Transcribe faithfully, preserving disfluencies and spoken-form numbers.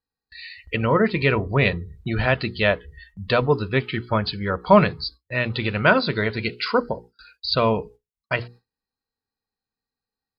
In order to get a win, you had to get double the victory points of your opponents, and to get a massacre, you have to get triple. So I